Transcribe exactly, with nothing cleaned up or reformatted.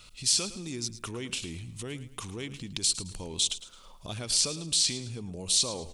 He certainly is greatly, very greatly discomposed. I have seldom seen him more so.